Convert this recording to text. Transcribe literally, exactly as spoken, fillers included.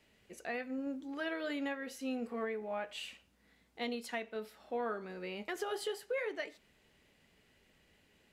I've literally never seen Corey watch any type of horror movie. And so it's just weird that he